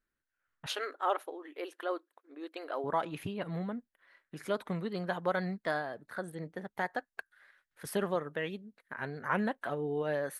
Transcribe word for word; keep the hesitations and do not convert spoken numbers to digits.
عشان أعرف أقول إيه الكلاود كومبيوتنج أو رأيي فيه عموما. الكلاود كومبيوتنج ده عبارة إن أنت بتخزن الداتا بتاعتك في سيرفر بعيد عن عنك، أو